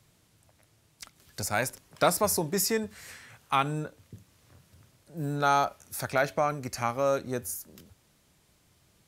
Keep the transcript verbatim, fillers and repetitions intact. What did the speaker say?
Das heißt, das, was so ein bisschen an einer vergleichbaren Gitarre jetzt